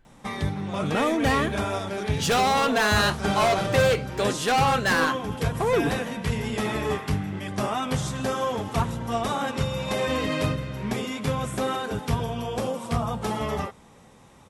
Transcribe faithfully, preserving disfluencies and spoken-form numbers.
Mona. Jonah, ho detto Jonah. Oh.